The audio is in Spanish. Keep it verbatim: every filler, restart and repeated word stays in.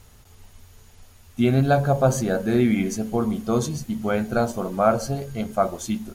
Tienen la capacidad de dividirse por mitosis y pueden transformarse en fagocitos.